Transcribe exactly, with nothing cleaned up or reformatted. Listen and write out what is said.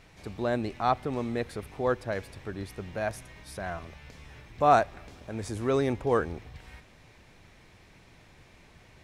to blend the optimum mix of chord types to produce the best sound. But, and this is really important,